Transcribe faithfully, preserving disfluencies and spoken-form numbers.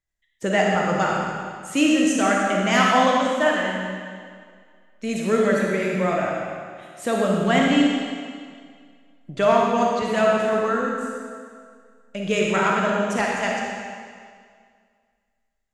So that blah, blah, blah. Season starts, and now all of a sudden, these rumors are being brought up. So when Wendy dog walked Giselle with her words and gave Robin a little tap, tap,